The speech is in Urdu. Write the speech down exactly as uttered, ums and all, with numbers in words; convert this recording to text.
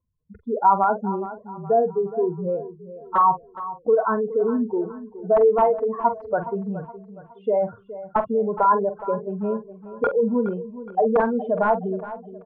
کی آواز میں درد و سوز ہے۔ آپ قرآن کریم کو بروایت حفظ پڑھتے ہیں۔ شیخ اپنے متعلق کہتے ہیں کہ انہوں نے ایام شباب میں